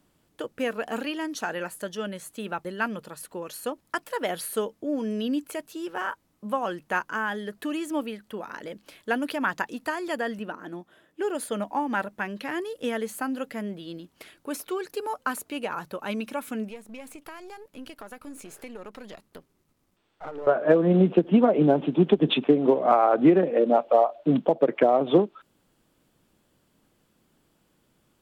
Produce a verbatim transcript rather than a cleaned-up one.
per rilanciare la stagione estiva dell'anno trascorso attraverso un'iniziativa volta al turismo virtuale. L'hanno chiamata Italia dal divano. Loro sono Omar Pancani e Alessandro Candini. Quest'ultimo ha spiegato ai microfoni di S B S Italian in che cosa consiste il loro progetto. Allora, è un'iniziativa innanzitutto che ci tengo a dire è nata un po' per caso.